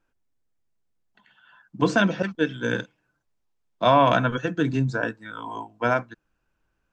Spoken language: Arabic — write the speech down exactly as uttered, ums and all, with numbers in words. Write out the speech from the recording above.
بص انا بحب ال... اه انا بحب الجيمز عادي وبلعب.